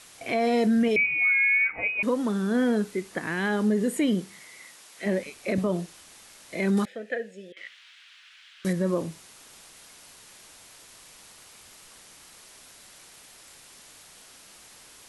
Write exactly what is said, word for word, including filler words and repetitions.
É meio romance e tal, mas assim, é, é bom. É uma fantasia, mas é bom.